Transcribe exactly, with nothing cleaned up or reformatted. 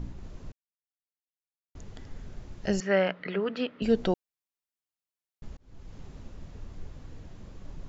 The люди ютуб